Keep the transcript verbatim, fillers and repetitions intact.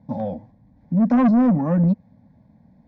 哦，那到时候我你。